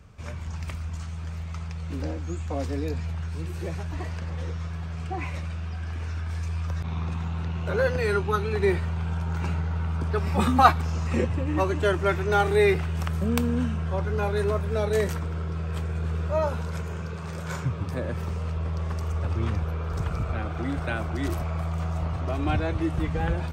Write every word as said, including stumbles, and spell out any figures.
दूध पा चले Tala ni lupa kali deh. Cepat. Mau kejar pelat nari. Lot nari, lot nari. Ah. Tapi, tapi, tapi. Bama tadi tiga.